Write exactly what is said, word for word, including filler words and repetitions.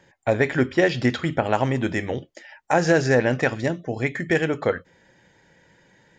Avec le piège détruit par l'armée de démons, Azazel intervient pour récupérer le colt.